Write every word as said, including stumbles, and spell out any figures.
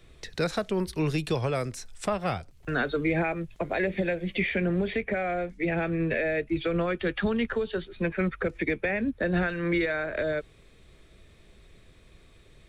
Das hat uns Ulrike Hollands verraten. Also wir haben auf alle Fälle richtig schöne Musiker. Wir haben äh, die Soneute Tonicus, das ist eine fünfköpfige Band. Dann haben wir... Äh